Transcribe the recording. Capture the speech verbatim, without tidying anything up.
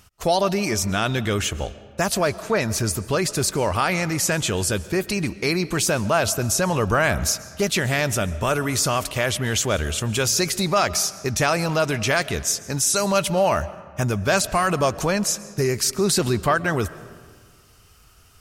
Quality is non-negotiable. That's why Quince is the place to score high-end essentials at fifty to eighty percent less than similar brands. Get your hands on buttery soft cashmere sweaters from just sixty bucks, Italian leather jackets, and so much more. And the best part about Quince, they exclusively partner with